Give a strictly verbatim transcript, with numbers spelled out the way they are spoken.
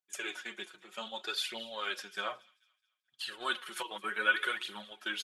c'est les tripes, les triples fermentations, heu, et cetera, qui vont être plus forts dans le degré d'alcool, qui vont monter